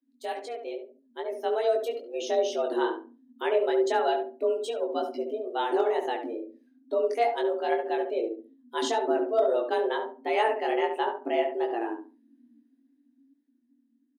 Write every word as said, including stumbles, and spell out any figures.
चर्चेतील आणि समयोचित विषय शोधा आणि मंचावर तुमची उपस्थिती वाढवण्यासाठी तुमचे अनुकरण करतील अशा भरपूर लोकांना तयार करण्याचा प्रयत्न करा.